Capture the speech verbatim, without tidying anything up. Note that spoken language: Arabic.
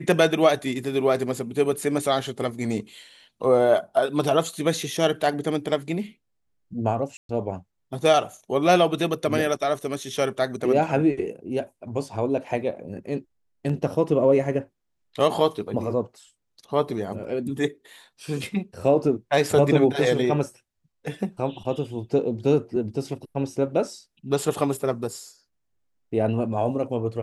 انت بقى دلوقتي انت دلوقتي مثلا بتقبض سي مثلا عشرة آلاف جنيه، آه، ما تعرفش تمشي الشهر بتاعك ب ثمانية آلاف جنيه؟ ما اعرفش طبعا. هتعرف والله، لو بتقبض ثمانية لا تعرف تمشي الشهر بتاعك ب يا ثمانية آلاف. حبيبي، يا بص هقول لك حاجه. إن- انت خاطب او اي حاجه؟ اه خاطب ما اكيد. خطبتش؟ خاطب يا عم. آه، خاطب. عايز تدينا خاطب مضايقه وبتصرف ليه؟ خمس خم- خاطب وبت- بت- بتصرف خمس تلاف بس؟ بصرف خمسة آلاف بس. يعني ما عمرك ما بتروح